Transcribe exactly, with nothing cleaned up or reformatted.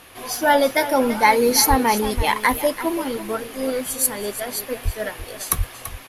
Su aleta caudal es amarilla, así como el borde de sus aletas pectorales.